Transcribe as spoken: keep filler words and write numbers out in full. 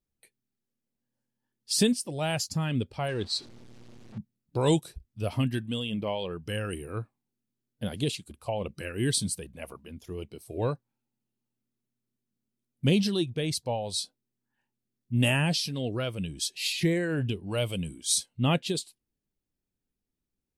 Since the last time the Pirates broke the one hundred million dollars barrier, and I guess you could call it a barrier since they'd never been through it before, Major League Baseball's national revenues, shared revenues, not just